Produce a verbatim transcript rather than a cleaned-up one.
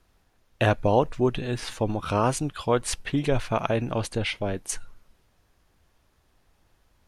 Erbaut wurde es vom Rasenkreuz-Pilgerverein aus der Schweiz.